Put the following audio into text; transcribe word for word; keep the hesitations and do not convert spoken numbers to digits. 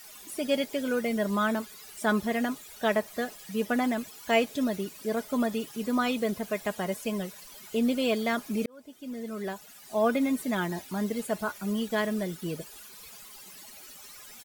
സിഗരറ്റുകളുടെ നിർമ്മാണം, സംഭരണം, കടത്ത്, വിപണനം, കയറ്റുമതി, ഇറക്കുമതി, ഇതുമായി ബന്ധപ്പെട്ട പരസ്യങ്ങൾ എന്നിവയെല്ലാം നിരോധിക്കുന്നതിനുള്ള ഓർഡിനൻസിനാണ് മന്ത്രിസഭ അംഗീകാരം നൽകിയത്.